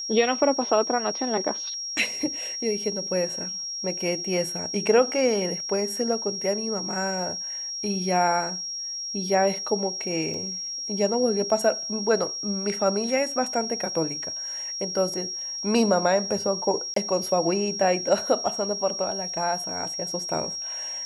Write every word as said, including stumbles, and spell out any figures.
Yo no fuera pasado otra noche en la casa. Yo dije: "No puede ser", me quedé tiesa. Y creo que después se lo conté a mi mamá y ya y ya es como que ya no volvió a pasar. Bueno, mi familia es bastante católica, entonces mi mamá empezó con eh, con su agüita y todo, pasando por toda la casa, así asustados.